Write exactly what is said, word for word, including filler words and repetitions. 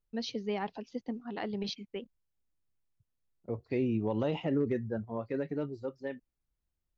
ماشيه ازاي، عارفه السيستم على الاقل ماشي ازاي. اوكي والله حلو جدا. هو كده كده بالظبط زي